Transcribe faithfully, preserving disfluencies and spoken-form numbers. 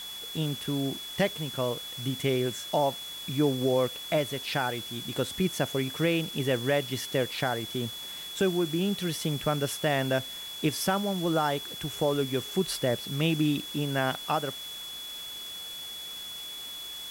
into technical details of your work as a charity, because Pizza for Ukraine is a registered charity. So it would be interesting to understand uh, if someone would like to follow your footsteps, maybe in uh, other